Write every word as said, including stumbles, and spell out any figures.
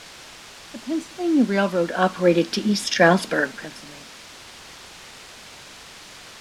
The Pennsylvania Railroad operated to East Stroudsburg, Pennsylvania.